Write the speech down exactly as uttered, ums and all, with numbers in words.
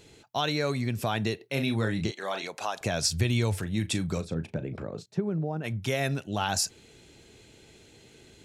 Audio, you can find it anywhere you get your audio podcasts. Video for YouTube, go search Betting Pros. Two and one again last